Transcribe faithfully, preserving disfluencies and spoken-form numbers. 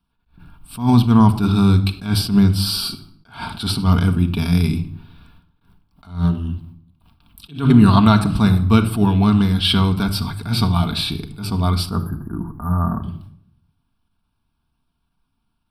Phone's been off the hook. Estimates just about every day. Um, don't get me wrong, I'm not complaining, but for a one man show, that's like that's a lot of shit. That's a lot of stuff to do. Um,